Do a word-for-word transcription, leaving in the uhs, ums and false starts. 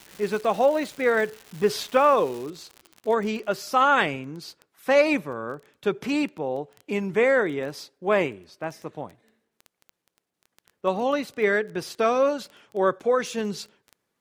is that the Holy Spirit bestows or He assigns favor to people in various ways. That's the point. The Holy Spirit bestows or apportions